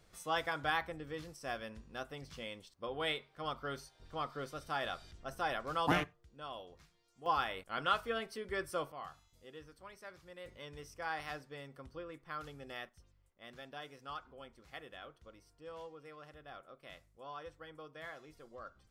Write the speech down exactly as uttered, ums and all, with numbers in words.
It's like I'm back in Division seven. Nothing's changed. But wait. Come on, Cruz. Come on, Cruz. Let's tie it up. Let's tie it up. Ronaldo. No. Why? I'm not feeling too good so far. It is the twenty-seventh minute, and this guy has been completely pounding the net. And Van Dijk is not going to head it out, but he still was able to head it out. Okay. Well, I just rainbowed there. At least it worked.